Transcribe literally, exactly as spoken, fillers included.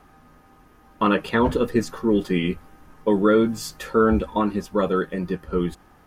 On account of his cruelty, Orodes turned on his brother and deposed him.